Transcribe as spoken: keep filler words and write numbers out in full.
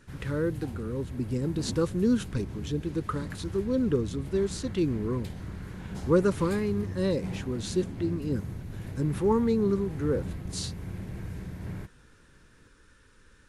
Tired, the girls began to stuff newspapers into the cracks of the windows of their sitting room, where the fine ash was sifting in and forming little drifts.